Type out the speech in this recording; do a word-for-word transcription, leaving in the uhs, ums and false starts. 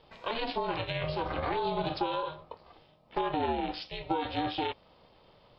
I just wanted to add something really, really top. Hey there, Steve Rogers.